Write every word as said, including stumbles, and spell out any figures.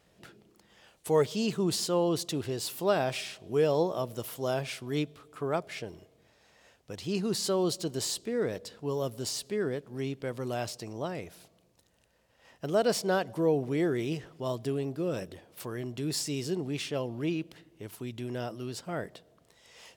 For he who sows to his flesh will of the flesh reap corruption, but he who sows to the Spirit will of the Spirit reap everlasting life. And let us not grow weary while doing good, for in due season we shall reap if we do not lose heart.